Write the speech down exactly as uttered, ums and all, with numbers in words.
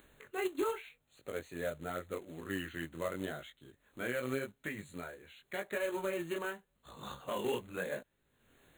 Найдешь? Спросили однажды у рыжей дворняжки. Наверное, ты знаешь. Какая бывает зима? Холодная.